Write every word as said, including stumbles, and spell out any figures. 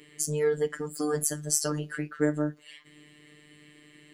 near the confluence of the Stony Creek River.